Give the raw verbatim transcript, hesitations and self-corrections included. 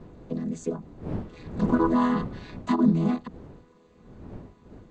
なんですよ。ところが多分ね